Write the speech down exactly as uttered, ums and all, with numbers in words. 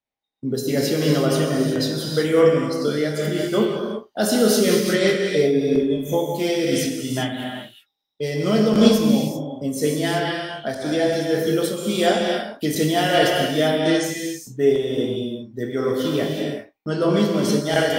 investigación e innovación en educación superior, donde estoy adscrito, ha sido siempre el enfoque disciplinario. Eh, no es lo mismo enseñar a estudiantes de filosofía que enseñar a estudiantes de, de biología. No es lo mismo enseñar a